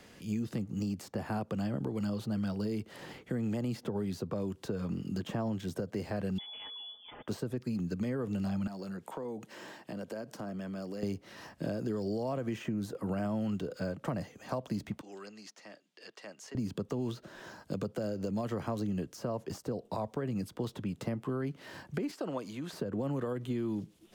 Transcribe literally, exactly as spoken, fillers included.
you think needs to happen? I remember when I was in M L A hearing many stories about um, the challenges that they had in specifically the mayor of Nanaimo now, Leonard Krogh, and at that time M L A, uh, there were a lot of issues around uh, trying to help these people who are in these tent, uh, tent cities. But those, uh, but the the modular housing unit itself is still operating. It's supposed to be temporary. Based on what you said, one would argue